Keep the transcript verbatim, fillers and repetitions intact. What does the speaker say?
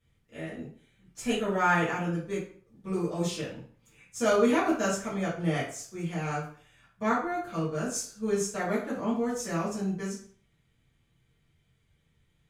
and take a ride out of the big blue ocean. So we have with us coming up next, we have Barbara Kobus, who is Director of Onboard Sales and Business.